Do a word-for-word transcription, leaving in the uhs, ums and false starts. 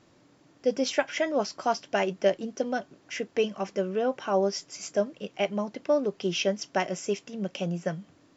The disruption was caused by the intermittent tripping of the rail power system at multiple locations by a safety mechanism